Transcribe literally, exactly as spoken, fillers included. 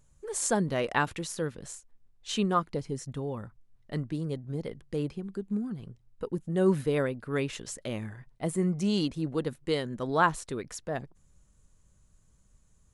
The Sunday after service, she knocked at his door, and being admitted, bade him good morning, but with no very gracious air, as indeed he would have been the last to expect.